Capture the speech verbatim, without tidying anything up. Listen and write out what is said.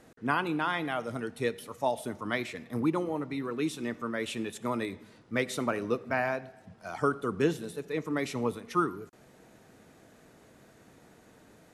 ninety-nine out of the one hundred tips are false information, and we don't want to be releasing information that's going to make somebody look bad, uh, hurt their business if the information wasn't true.